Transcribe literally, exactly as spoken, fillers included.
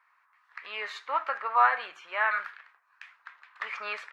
И что-то говорить. Я их не использую.